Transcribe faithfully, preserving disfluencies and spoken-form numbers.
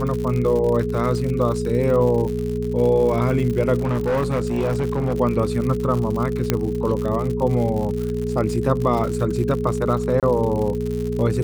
bueno, cuando estás haciendo aseo o vas a limpiar alguna cosa, así haces como cuando hacían nuestras mamás que se bu- colocaban como salsitas para salsitas para hacer aseo o, o ese